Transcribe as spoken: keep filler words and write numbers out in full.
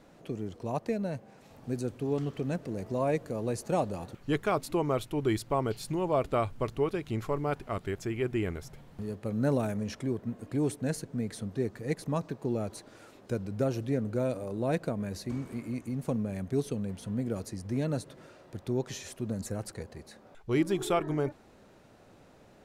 Tur ir klātienē. Līdz ar to nu, tur nepaliek laika, lai strādātu. Ja kāds tomēr studijas pametis novārtā, par to tiek informēti attiecīgie dienesti. Ja par nelaimi viņš kļūt, kļūst nesakmīgs un tiek eksmatrikulēts, tad dažu dienu laikā mēs in, informējam pilsonības un migrācijas dienestu par to, ka šis students ir atskaitīts. Līdzīgus argumentus